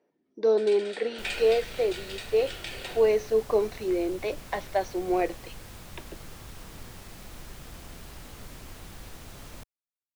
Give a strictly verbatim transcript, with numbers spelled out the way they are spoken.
Don Enrique, se dice, fue su confidente hasta su muerte.